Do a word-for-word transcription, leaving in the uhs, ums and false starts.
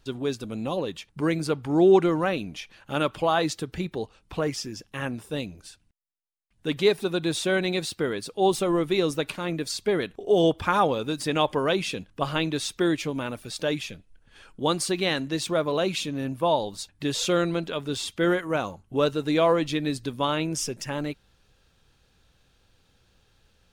of wisdom and knowledge brings a broader range and applies to people, places, and things. The gift of the discerning of spirits also reveals the kind of spirit or power that's in operation behind a spiritual manifestation. Once again, this revelation involves discernment of the spirit realm, whether the origin is divine, satanic,